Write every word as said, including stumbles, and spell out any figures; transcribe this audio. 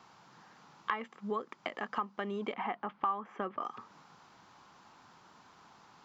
I've worked at a company that had a file server.